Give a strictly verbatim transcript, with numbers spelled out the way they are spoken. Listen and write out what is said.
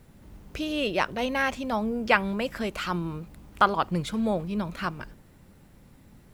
พี่อยากได้หน้าที่น้องยังไม่เคยทำตลอดหนึ่งชั่วโมงที่น้องทำอ่ะ